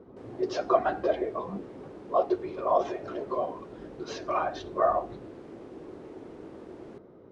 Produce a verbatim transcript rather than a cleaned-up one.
It's a commentary on what the people all think will go to civilized world.